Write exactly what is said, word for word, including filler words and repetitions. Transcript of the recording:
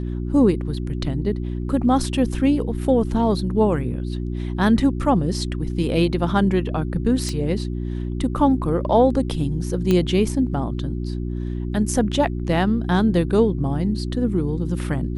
who, it was pretended, could muster three or four thousand warriors, and who promised, with the aid of a hundred arquebusiers, to conquer all the kings of the adjacent mountains, and subject them and their gold mines to the rule of the French.